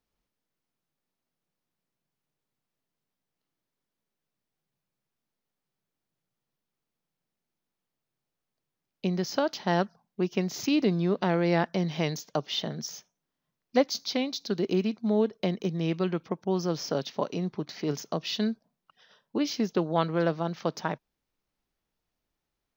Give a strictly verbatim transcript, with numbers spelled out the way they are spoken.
In the Search Help, we can see the new area Enhanced options. Let's change to the Edit mode and enable the Proposal Search for Input Fields option, which is the one relevant for type.